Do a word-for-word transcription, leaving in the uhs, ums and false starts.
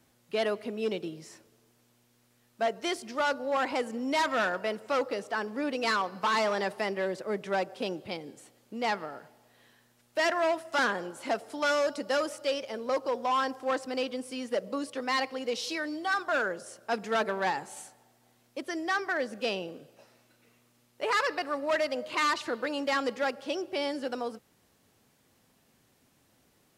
ghetto communities. But this drug war has never been focused on rooting out violent offenders or drug kingpins. Never. Federal funds have flowed to those state and local law enforcement agencies that boost dramatically the sheer numbers of drug arrests. It's a numbers game. They haven't been rewarded in cash for bringing down the drug kingpins or the most